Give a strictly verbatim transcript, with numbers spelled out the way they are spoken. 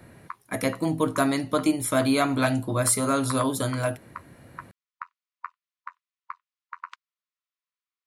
Aquest comportament pot interferir amb la incubació dels ous en la cria.